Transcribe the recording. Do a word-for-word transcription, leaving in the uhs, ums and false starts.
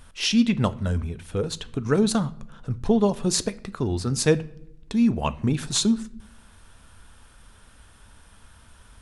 She did not know me at first, but rose up and pulled off her spectacles and said, "Do you want me, forsooth?"